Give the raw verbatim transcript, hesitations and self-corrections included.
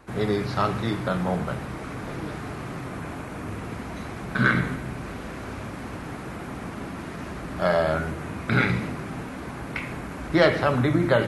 in his Sankirtan movement. And he had some difficulty